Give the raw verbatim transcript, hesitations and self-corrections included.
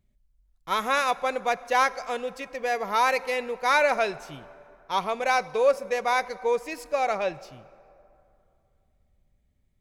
अहाँ अपन बच्चाक अनुचित व्यवहारकेँ नुका रहल छी आ हमरा दोष देबाक कोशिश कऽ रहल छी।